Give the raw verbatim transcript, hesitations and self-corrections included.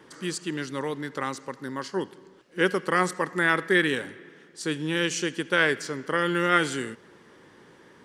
в списке международный транспортный маршрут. Это транспортная артерия, соединяющая Китай, Центральную Азию